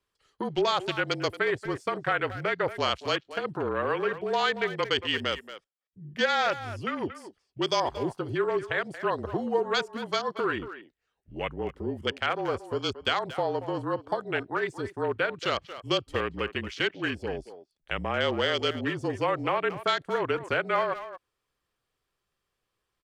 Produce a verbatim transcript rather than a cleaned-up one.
who blasted him in the face with some kind of mega flashlight, temporarily blinding the behemoth. Gadzooks! With our host of heroes hamstrung, who will rescue Valkyrie? What will prove the catalyst for this downfall of those repugnant racist rodentia, the turd-licking shit weasels? Am I aware that weasels are not in fact rodents and are...